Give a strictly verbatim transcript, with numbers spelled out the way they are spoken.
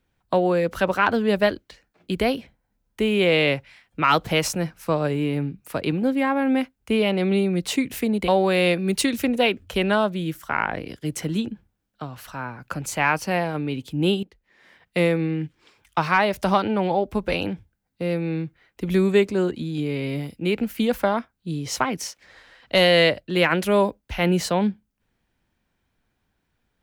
Og øh, præparatet, vi har valgt i dag, det er meget passende for, øh, for emnet, vi arbejder med. Det er nemlig methylphenidat. Og øh, methylphenidat kender vi fra øh, Ritalin og fra Concerta og Medikinet, øhm, og har efterhånden nogle år på banen. Øhm, det blev udviklet i øh, nitten fireogfyrre i Schweiz af Leandro Panisson.